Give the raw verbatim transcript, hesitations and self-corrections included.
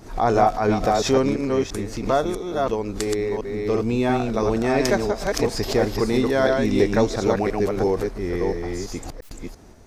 a la habitación principal donde dormía la dueña de casa, forcejean con ella y le causan la muerte por eh,